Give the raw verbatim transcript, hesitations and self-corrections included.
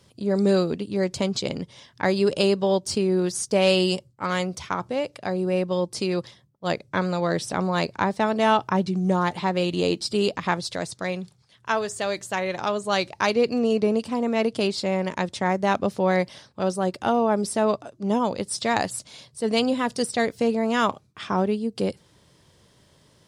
your mood, your attention? Are you able to stay on topic? Are you able to, like, I'm the worst. I'm like, I found out I do not have A D H D. I have a stress brain. I was so excited. I was like, I didn't need any kind of medication. I've tried that before. I was like, oh, I'm so, no, it's stress. So then you have to start figuring out, how do you get